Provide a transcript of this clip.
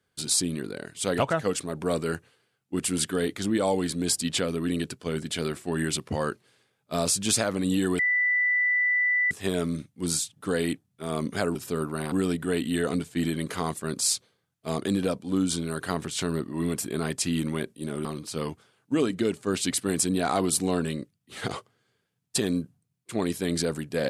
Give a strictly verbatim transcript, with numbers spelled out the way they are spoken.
was a senior there. So I got okay. to coach my brother, which was great because we always missed each other. We didn't get to play with each other four years apart. Uh, so just having a year with him was great. Um, had a third round. Really great year, undefeated in conference. Um, ended up losing in our conference tournament, but we went to the N I T and went, you know, on. So really good first experience. And, yeah, I was learning, you know, ten, twenty things every day.